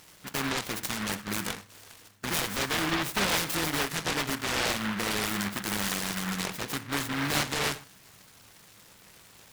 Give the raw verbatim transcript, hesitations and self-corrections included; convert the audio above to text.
un nuestro team of leader. But then we still came to a couple of people and they, you know, keep it in the